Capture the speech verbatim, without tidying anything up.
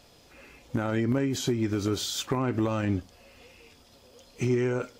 Now you may see there's a scribe line here